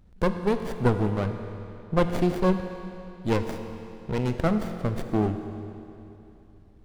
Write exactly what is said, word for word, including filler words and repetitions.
That vexed the woman, but she said, "Yes, when he comes from school."